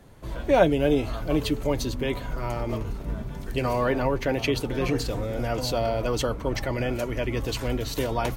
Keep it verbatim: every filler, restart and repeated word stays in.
Yeah, I mean, any any two points is big. Um, you know, right now we're trying to chase the division still, and that was uh, that was our approach coming in, that we had to get this win to stay alive